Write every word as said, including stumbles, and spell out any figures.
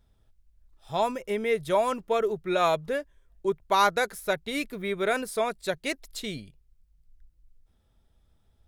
हम एमेजॉन पर उपलब्ध उत्पादक सटीक विवरणसँ चकित छी।